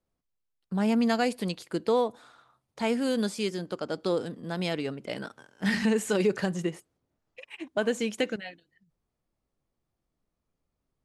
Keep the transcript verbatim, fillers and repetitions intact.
マイアミ長い人に聞くと、台風のシーズンとかだとうん波あるよみたいな、そういう感じです。私行きたくないので。